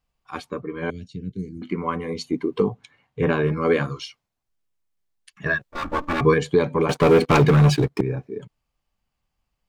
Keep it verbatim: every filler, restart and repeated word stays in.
hasta primero de bachillerato y el último año de instituto era de nueve a dos. Era para poder estudiar por las tardes para el tema de la selectividad y demás.